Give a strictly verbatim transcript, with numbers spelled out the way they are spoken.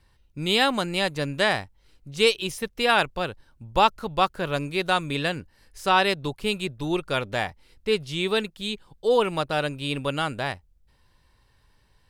नेहा मन्नेआ जंदा ऐ जे इस तेहार पर बक्ख-बक्ख रंगें दा मिलन सारे दुखें गी दूर करदा ऐ ते जीवन गी होर मता रंगीन बनांदा ऐ।